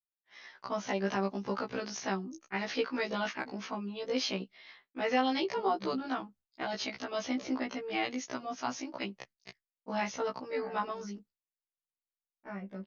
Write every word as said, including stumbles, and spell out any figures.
Consegue, eu estava com pouca produção. Aí eu fiquei com medo dela ficar com fome e eu deixei. Mas ela nem tomou tudo, não. Ela tinha que tomar cento e cinquenta mililitros e tomou só cinquenta. O resto ela comeu o mamãozinho. Ah, então